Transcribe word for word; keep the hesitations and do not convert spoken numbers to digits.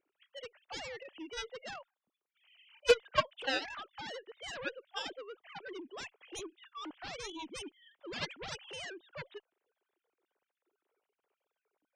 It expired a few days ago. Its sculpture outside of the Santa Rosa Plaza was covered in black paint on Friday evening. A large white hand sculpted...